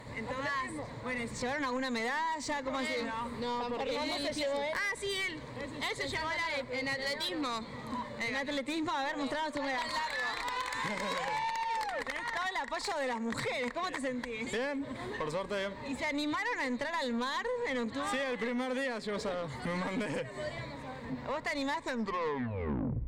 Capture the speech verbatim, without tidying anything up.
En todas. Bueno, ¿se llevaron alguna medalla? ¿Cómo así? No, no, no porque él se llevó él. Ah, sí, él. Él se llevó la de, en atletismo. En atletismo, a ver, mostranos tu medalla. Tenés todo el apoyo de las mujeres, ¿cómo te sentís? Bien, por suerte bien. ¿Y se animaron a entrar al mar en octubre? Sí, el primer día yo o sea, me mandé. ¿Vos te animaste a entrar?